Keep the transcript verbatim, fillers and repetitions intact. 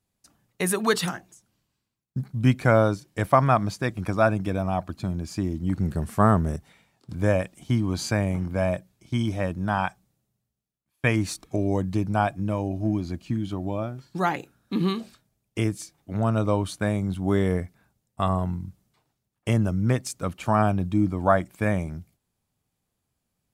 Is it witch hunts? Because if I'm not mistaken, because I didn't get an opportunity to see it, and you can confirm it, that he was saying that he had not faced or did not know who his accuser was. Right. Mm-hmm. It's one of those things where um, in the midst of trying to do the right thing,